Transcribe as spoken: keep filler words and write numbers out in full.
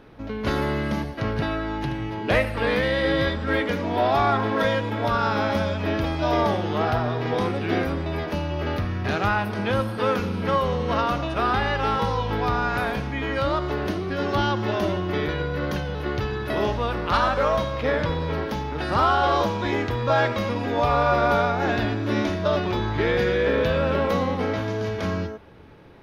Lately, drinking warm red wine is all I want to do, and I never know how tight I'll wind me up till I walk in. Oh, but I don't care, 'cause I'll be back to wind me up again.